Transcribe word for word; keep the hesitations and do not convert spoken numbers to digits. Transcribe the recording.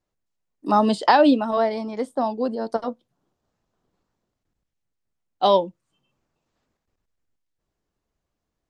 ما هو مش قوي، ما هو يعني لسه موجود يا طب. اه.